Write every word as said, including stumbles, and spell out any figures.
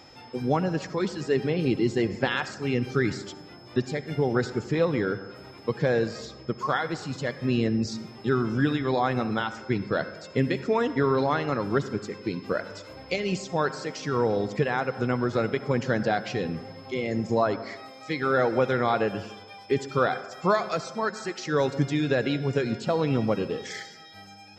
one of the choices they've made is they've vastly increased the technical risk of failure, because the privacy check means you're really relying on the math being correct. In Bitcoin, you're relying on arithmetic being correct. Any smart six-year-old could add up the numbers on a Bitcoin transaction and like figure out whether or not it, it's correct. For a smart six-year-old could do that even without you telling them what it is.